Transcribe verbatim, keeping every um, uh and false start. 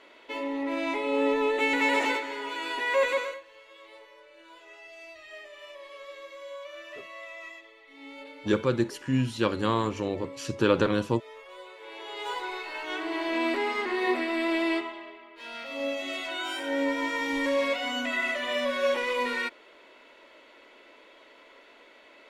Il n'y a pas d'excuses, il n'y a rien, genre, c'était la dernière fois.